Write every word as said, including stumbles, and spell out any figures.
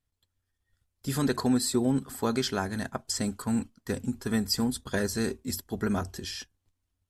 Die von der Kommission vorgeschlagene Absenkung der Interventionspreise ist problematisch.